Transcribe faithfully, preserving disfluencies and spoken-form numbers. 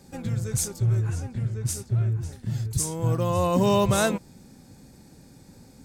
اینجور ذکرتو بگو تو را من